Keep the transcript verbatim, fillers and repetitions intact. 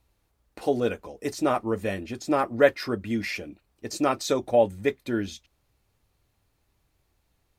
political. It's not revenge. It's not retribution. It's not so-called victor's